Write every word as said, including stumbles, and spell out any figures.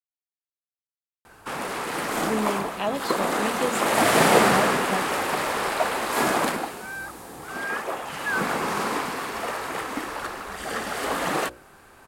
The name Alex Rodriguez